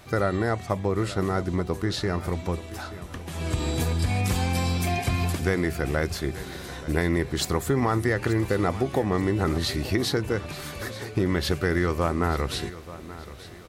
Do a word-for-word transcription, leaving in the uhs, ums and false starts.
νέα που θα μπορούσε να αντιμετωπίσει η ανθρωπότητα. Δεν ήθελα έτσι να είναι η επιστροφή μου. Αν διακρίνετε Ναμπούκο, μα μην ανησυχήσετε, είμαι σε περίοδο ανάρρωση.